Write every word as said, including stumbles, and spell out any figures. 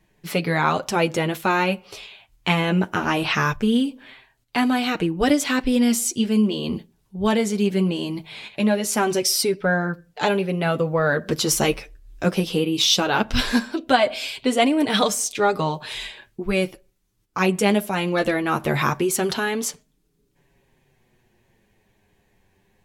figure out, to identify, am I happy? Am I happy? What does happiness even mean? What does it even mean? I know this sounds like super, I don't even know the word, but just like, okay, Katie, shut up. But does anyone else struggle with identifying whether or not they're happy sometimes?